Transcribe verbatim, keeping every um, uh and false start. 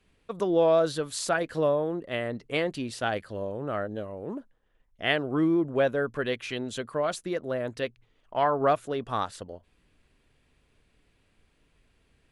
of the laws of cyclone and anticyclone are known, and rude weather predictions across the Atlantic are roughly possible.